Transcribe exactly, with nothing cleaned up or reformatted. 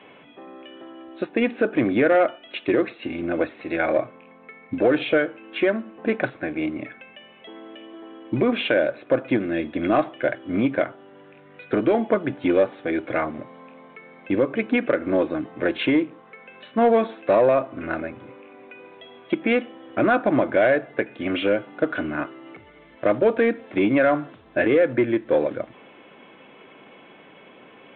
состоится премьера четырехсерийного сериала «Больше, чем прикосновение». Бывшая спортивная гимнастка Ника с трудом победила свою травму и, вопреки прогнозам врачей, снова встала на ноги. Теперь она помогает таким же, как она. Работает тренером-реабилитологом.